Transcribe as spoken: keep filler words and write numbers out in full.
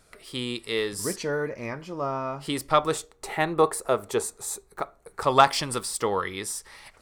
He is... Richard, Angela. He's published ten books of just collections of stories.